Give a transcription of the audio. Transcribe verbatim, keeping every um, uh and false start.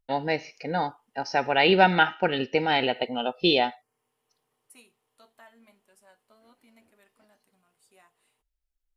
Vos me decís que no. O sea, por ahí va más por el tema de la tecnología. Sí, totalmente. O sea, todo tiene que ver con la tecnología.